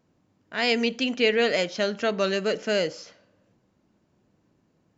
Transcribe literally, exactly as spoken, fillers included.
I am meeting Terrell at Central Boulevard first